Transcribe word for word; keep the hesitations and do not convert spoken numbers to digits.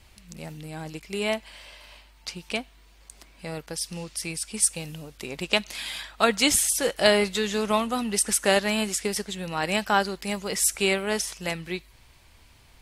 ये हमने यहाँ लिख लिया है, ठीक है। और पर स्मूथ सी इसकी स्किन होती है, ठीक है। और जिस जो जो राउंड हम डिस्कस कर रहे हैं जिसकी वजह से कुछ बीमारियां काज होती हैं वो स्केरस लैम्ब्रिक